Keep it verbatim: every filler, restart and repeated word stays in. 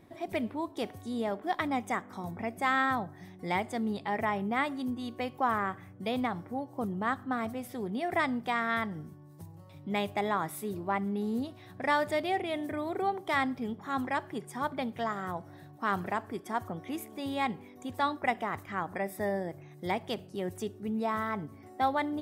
ให้เป็นผู้เก็บเกี่ยวเพื่ออาณาจักรของพระเจ้าและจะมีอะไรน่ายินดีไปกว่าได้นำผู้คนมากมายไปสู่นิรันดร์กาลในตลอดสี่วันนี้เราจะได้เรียนรู้ร่วมกันถึงความรับผิดชอบดังกล่าวความรับผิดชอบของคริสเตียนที่ต้องประกาศข่าวประเสริฐและเก็บเกี่ยวจิตวิญญาณแต่วันนี้